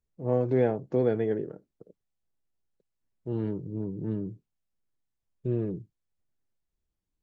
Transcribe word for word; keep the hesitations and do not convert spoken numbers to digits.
哦，对呀，都在那个里面。嗯嗯嗯嗯